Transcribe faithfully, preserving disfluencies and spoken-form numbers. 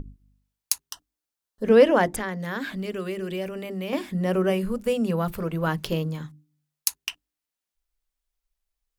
Rũĩ rwa Tana nĩ rũĩ rũrĩa rũnene na rũraihu thĩinĩ wa bũrũri wa Kenya.